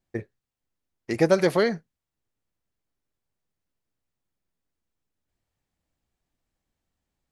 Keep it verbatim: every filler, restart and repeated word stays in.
Sí. ¿Y qué tal te fue?